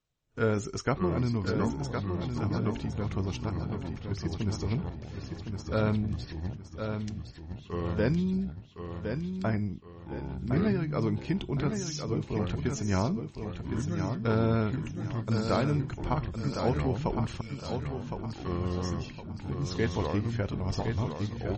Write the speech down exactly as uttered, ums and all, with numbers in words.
Äh, es, es gab noch eine Novelle, es, es gab noch eine Novelle, auf die Lauthauser Stadt, auf die Justizministerin. Ähm, ähm, wenn, wenn ein minderjährig, also ein Kind unter zwölf oder unter vierzehn Jahren, äh, an deinem geparkten Auto verunfallt, Auto verunfallt, ein Skateboard gegenfährt oder was auch immer,